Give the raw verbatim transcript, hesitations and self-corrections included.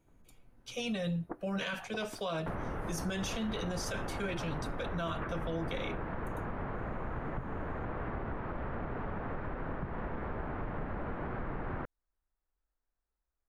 Canaan, born after the flood, is mentioned in the Septuagint but not the Vulgate.